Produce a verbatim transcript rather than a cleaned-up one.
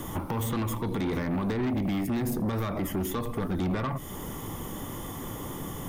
possono scoprire modelli di business basati sul software libero